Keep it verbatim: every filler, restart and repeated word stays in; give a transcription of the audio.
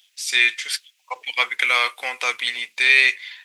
C'est tout ce qui a rapport avec la comptabilité